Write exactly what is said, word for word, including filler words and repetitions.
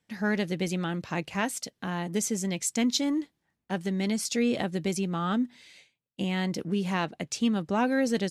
heard of the Busy Mom podcast, uh, this is an extension of the ministry of the Busy Mom. And we have a team of bloggers that is